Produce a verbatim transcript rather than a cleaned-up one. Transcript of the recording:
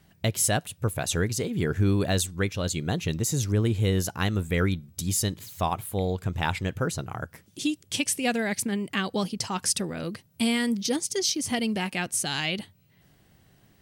except Professor Xavier, who, as Rachel, as you mentioned, this is really his I'm a very decent, thoughtful, compassionate person arc. He kicks the other X-Men out while he talks to Rogue, and just as she's heading back outside,